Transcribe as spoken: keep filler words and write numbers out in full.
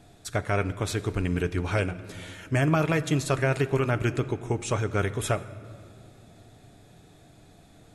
यसका कारण कसैको पनि मृत्यु भएन। म्यानमारलाई चीन सरकारले कोरोना विरुद्धको खोप सहयोग गरेको छ।